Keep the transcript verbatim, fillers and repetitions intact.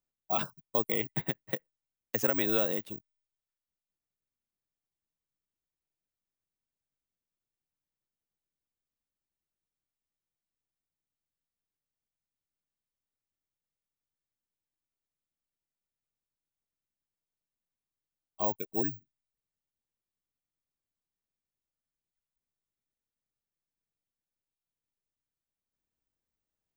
Ah, ok. Esa era mi duda, de hecho. Ah, qué cool.